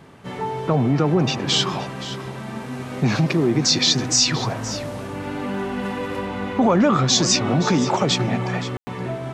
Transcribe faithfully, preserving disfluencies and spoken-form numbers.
当我们遇到问题的时候，你能给我一个解释的机会。不管任何事情，我们可以一块去面对。